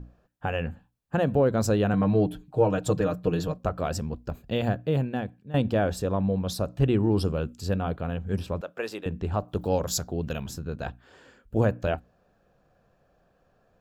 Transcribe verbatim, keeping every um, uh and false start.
hänen, hänen poikansa ja nämä muut kuolleet sotilaat tulisivat takaisin, mutta eihän, eihän näin, näin käy. Siellä on muun muassa Teddy Roosevelt, sen aikainen Yhdysvaltain presidentti hattukourassa kuuntelemassa tätä puhetta. Ja